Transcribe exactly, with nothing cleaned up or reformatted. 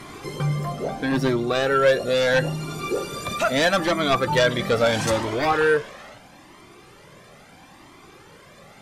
There's a ladder right there. And I'm jumping off again because I enjoy the water.